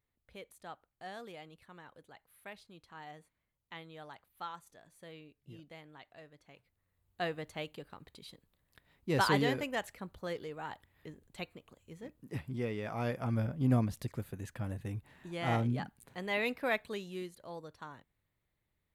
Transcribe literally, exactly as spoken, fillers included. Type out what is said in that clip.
pit stop earlier and you come out with like fresh new tires and you're like faster, so you yeah. then like overtake overtake your competition. Yeah, but so I don't yeah. think that's completely right. Is, technically, is it? Yeah, yeah. I, I'm a, you know, I'm a stickler for this kind of thing. Yeah, um, yeah. And they're incorrectly used all the time.